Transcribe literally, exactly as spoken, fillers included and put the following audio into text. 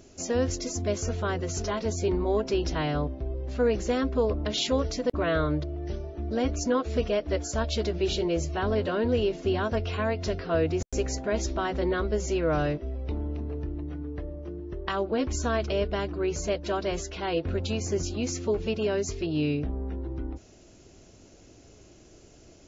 serves to specify the status in more detail. For example, a short to the ground. Let's not forget that such a division is valid only if the other character code is expressed by the number zero. Our website airbag reset dot S K produces useful videos for you.